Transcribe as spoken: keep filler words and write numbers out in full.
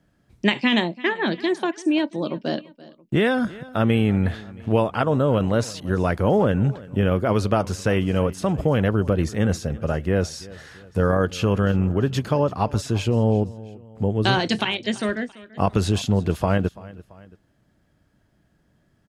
And that kind of, I don't know, it kind of fucks me up a little bit. Yeah. I mean, well, I don't know, unless you're like Owen, you know, I was about to say, you know, at some point everybody's innocent, but I guess there are children, what did you call it? Oppositional, what was it? Uh, defiant disorder. Oppositional defiant.